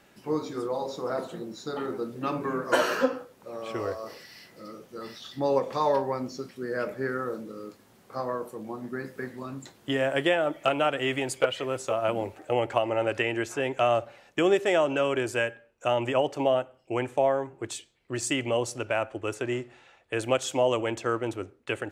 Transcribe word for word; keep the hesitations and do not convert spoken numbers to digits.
I suppose you would also have to consider the number of uh, sure. uh, the smaller power ones that we have here and the power from one great big one. Yeah, again, I'm, I'm not an avian specialist, so I won't, I won't comment on that dangerous thing. Uh, the only thing I'll note is that um, the Altamont wind farm, which received most of the bad publicity, is much smaller wind turbines with different